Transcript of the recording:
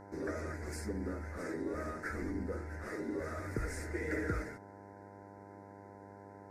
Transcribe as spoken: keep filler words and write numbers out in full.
aslında Allah, kanımda Allah, tasbih.